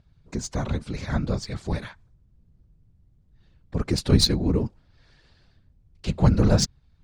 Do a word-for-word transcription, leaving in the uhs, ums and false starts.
que está reflejando hacia afuera. Porque estoy seguro que cuando las